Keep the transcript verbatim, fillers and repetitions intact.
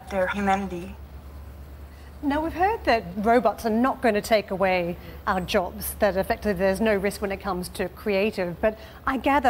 their humanity. Now, we've heard that robots are not going to take away our jobs, that effectively there's no risk when it comes to creative, but I gather